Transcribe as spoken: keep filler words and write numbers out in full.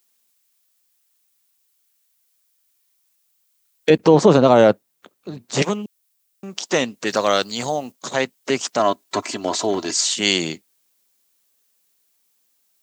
えっと、そうですね、だから、自分起点ってだから日本帰ってきたの時もそうですし